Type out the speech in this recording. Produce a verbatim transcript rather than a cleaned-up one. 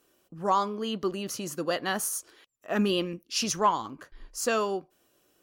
wrongly believes he's the witness, I mean, she's wrong. So